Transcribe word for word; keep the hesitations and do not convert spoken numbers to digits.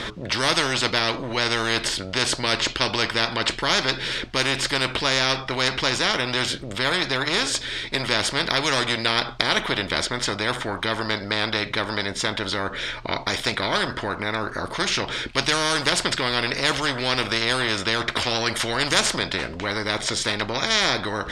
druthers about whether it's this much public, that much private, but it's going to play out the way it plays out. And there's very, there is investment. I would argue not adequate investment. So therefore, government mandate, government incentives are, uh, I think, are important and are, are crucial. But there are investments going on in every one of the areas they're calling for investment in, whether that's sustainable ag or